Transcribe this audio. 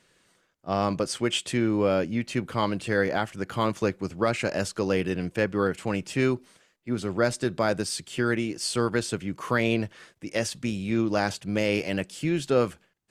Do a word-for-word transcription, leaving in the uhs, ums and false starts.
um, but switched to uh, YouTube commentary after the conflict with Russia escalated in February of twenty-two. He was arrested by the Security Service of Ukraine, the S B U, last May, and accused of